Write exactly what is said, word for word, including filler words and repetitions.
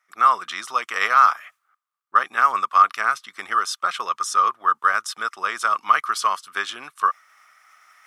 technologies like A I. Right now in the podcast, you can hear a special episode where Brad Smith lays out Microsoft's vision for